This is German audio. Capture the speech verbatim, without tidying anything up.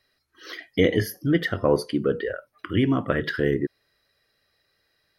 Er ist Mitherausgeber der "Bremer Beiträge".